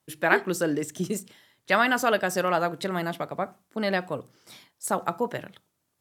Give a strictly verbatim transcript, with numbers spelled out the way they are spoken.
șperaclu să-l deschizi, cea mai nasoală caserolă ta cu cel mai nașpa capac, pune-le acolo. Sau acoperă-l.